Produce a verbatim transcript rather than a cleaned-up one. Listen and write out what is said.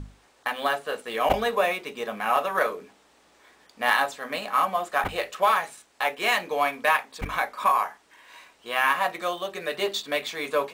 unless it's the only way to get them out of the road. Now, as for me, I almost got hit twice, again going back to my car. Yeah, I had to go look in the ditch to make sure he's okay.